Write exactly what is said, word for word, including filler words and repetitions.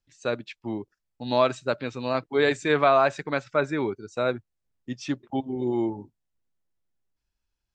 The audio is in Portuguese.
sabe? Tipo, uma hora você tá pensando numa coisa, aí você vai lá e você começa a fazer outra, sabe? E tipo,